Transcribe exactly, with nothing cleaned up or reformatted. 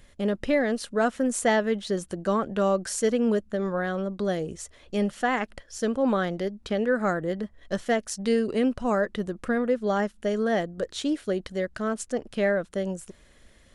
In appearance, rough and savage as the gaunt dog sitting with them around the blaze. In fact, simple-minded, tender-hearted, effects due in part to the primitive life they led, but chiefly to their constant care of things